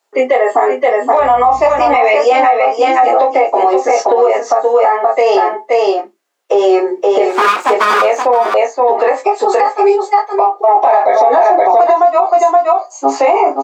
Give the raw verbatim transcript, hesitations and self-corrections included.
Interesante, interesante. Bueno, no sé bueno, si me vería, me vería, siento que como dices tú, es bastante, eh, eh, eso, eso, ¿tú crees que eso sea también para personas un poco ya mayor, ya mayor? No sé,